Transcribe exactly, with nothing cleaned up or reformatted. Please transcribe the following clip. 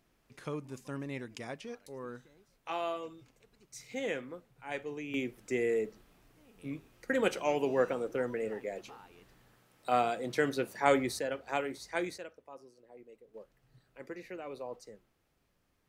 code the Terminator gadget, or? Um, Tim, I believe, did pretty much all the work on the Terminator gadget. Uh, in terms of how you set up how do you, how you set up the puzzles and how you make it work. I'm pretty sure that was all Tim.